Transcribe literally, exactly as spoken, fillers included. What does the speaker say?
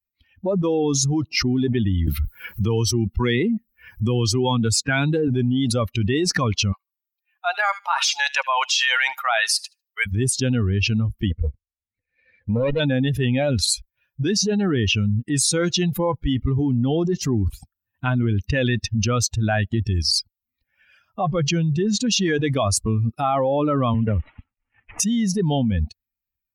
But those who truly believe, those who pray, those who understand the needs of today's culture, and are passionate about sharing Christ with this generation of people. More than anything else, this generation is searching for people who know the truth and will tell it just like it is. Opportunities to share the gospel are all around us. Seize the moment.